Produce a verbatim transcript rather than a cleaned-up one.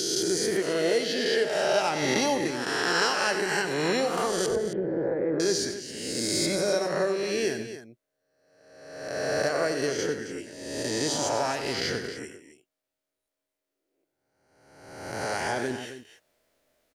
I'm building. I can have real conversation. Listen, you gotta hurry in. That right there triggered me. This is why it triggered me. I haven't